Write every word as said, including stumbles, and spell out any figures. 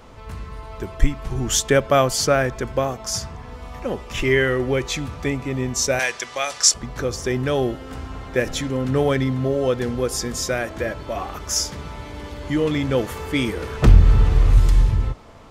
The people who step outside the box, they don't care what you thinking inside the box because they know that you don't know any more than what's inside that box. You only know fear.